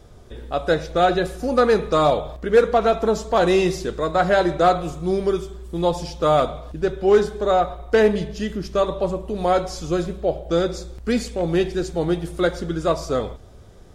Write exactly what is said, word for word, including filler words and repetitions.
A testagem é fundamental, primeiro para dar transparência, para dar realidade dos números no nosso Estado e depois para permitir que o Estado possa tomar decisões importantes, principalmente nesse momento de flexibilização.